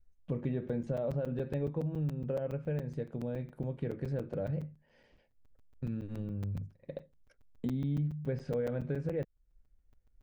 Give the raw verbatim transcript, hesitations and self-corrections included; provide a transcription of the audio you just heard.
Porque yo pensaba, o sea, yo tengo como una referencia como de cómo quiero que sea el traje. Mm, eh, y pues obviamente sería